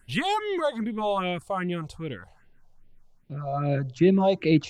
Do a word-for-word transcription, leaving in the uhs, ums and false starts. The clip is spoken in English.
Jim, where can people uh, find you on Twitter? Uh, Jim Ike H